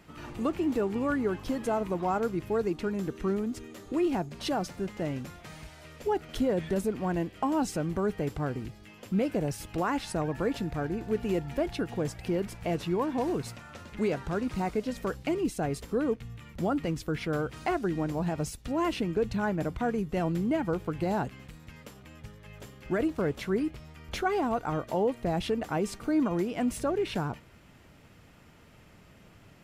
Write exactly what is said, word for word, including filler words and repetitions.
Looking to lure your kids out of the water before they turn into prunes? We have just the thing. What kid doesn't want an awesome birthday party? Make it a splash celebration party with the Adventure Quest kids as your host. We have party packages for any sized group. One thing's for sure, everyone will have a splashing good time at a party they'll never forget. Ready for a treat? Try out our old-fashioned ice creamery and soda shop.